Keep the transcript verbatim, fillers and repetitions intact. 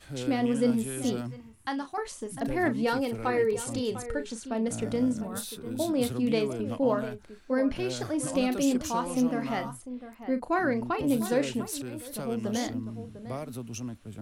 Each man was in his seat, and the horses, a pair of young and fiery steeds purchased by Mister Dinsmore only a few days before, were impatiently stamping and tossing their heads, requiring quite an exertion of strength to hold them in.